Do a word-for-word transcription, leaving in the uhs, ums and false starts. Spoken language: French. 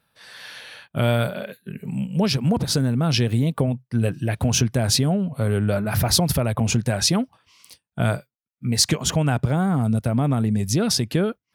Euh, moi, je, moi, personnellement, j'ai rien contre la, la consultation, euh, la, la façon de faire la consultation. Euh, mais ce, que, ce qu'on apprend, notamment dans les médias, c'est que